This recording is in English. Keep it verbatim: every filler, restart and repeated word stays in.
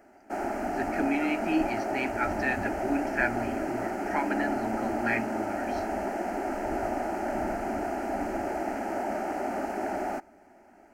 The community is named after the Boone family, who were prominent local landowners.